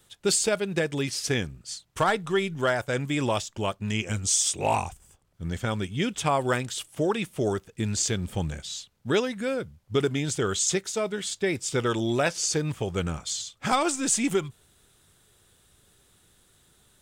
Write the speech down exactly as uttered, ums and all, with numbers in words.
The seven deadly sins: pride, greed, wrath, envy, lust, gluttony, and sloth. And they found that Utah ranks forty-fourth in sinfulness. Really good. But it means there are six other states that are less sinful than us. How is this even